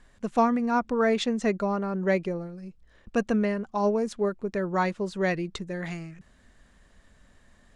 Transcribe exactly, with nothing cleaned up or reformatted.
The farming operations had gone on regularly, but the men always worked with their rifles ready to their hand.